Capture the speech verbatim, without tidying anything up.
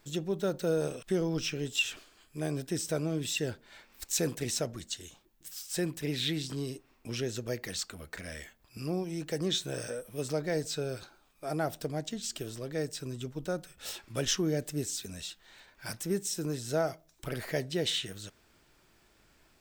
Депутата, в первую очередь, наверное, ты становишься в центре событий, в центре жизни уже Забайкальского края. Ну и, конечно, возлагается, она автоматически возлагается на депутата большую ответственность. Ответственность за проходящее в